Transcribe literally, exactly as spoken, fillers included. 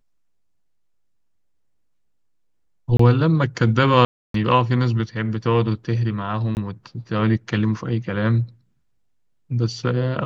هو اللمة الكدابة يبقى آه في ناس بتحب تقعد وتهري معاهم وتقعدوا يتكلموا في أي كلام. بس آه،